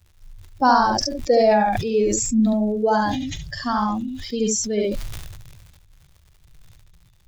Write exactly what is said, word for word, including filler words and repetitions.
but there is no one come his way.